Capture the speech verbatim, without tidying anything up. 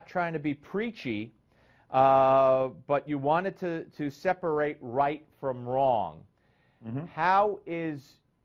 trying to be preachy, uh, but you wanted to, to separate right from wrong. Mm-hmm. How is